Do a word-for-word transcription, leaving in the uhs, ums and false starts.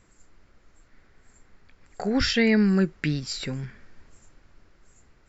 кушаем мы писю